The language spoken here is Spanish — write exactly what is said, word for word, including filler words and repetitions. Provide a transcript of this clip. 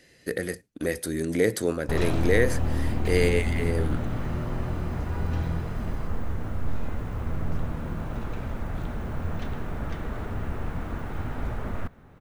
Él est- estudió inglés, tuvo materia de inglés. eh, em,